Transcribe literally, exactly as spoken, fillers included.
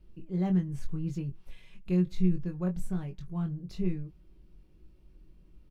lemon squeezy, go to the website one two